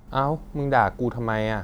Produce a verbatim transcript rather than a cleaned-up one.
เอ้ามึงด่ากูทำไมอ่ะ